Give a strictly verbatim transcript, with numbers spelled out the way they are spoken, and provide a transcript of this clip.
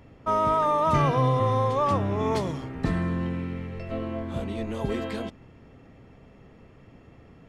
Oh, honey, you know we've come